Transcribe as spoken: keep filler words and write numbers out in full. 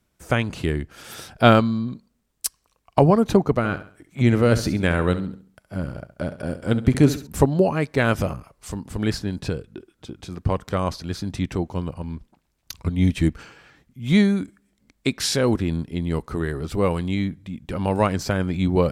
Thank you. Um, I want to talk about university now, and uh, uh, and because from what I gather from, from listening to, to to the podcast and listening to you talk on on on YouTube, you excelled in, in your career as well. And you, am I right in saying that you were